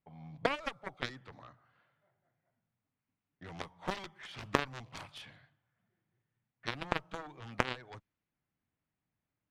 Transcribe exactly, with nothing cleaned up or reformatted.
Bă, pocăită, mă! Eu mă culc și să dorm în pace. Că numai tu îmi dai o